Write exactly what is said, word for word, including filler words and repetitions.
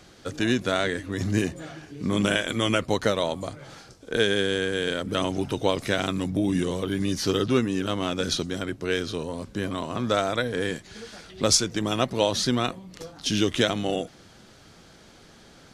Attività che quindi non è, non è poca roba. E abbiamo avuto qualche anno buio all'inizio del duemila, ma adesso abbiamo ripreso a pieno andare e la settimana prossima ci giochiamo